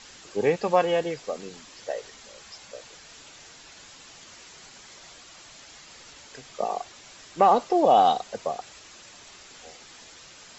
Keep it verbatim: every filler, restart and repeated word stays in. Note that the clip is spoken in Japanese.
グレートバリアリーフは見に行きたいですね、とか、まあ、あとは、やっぱ、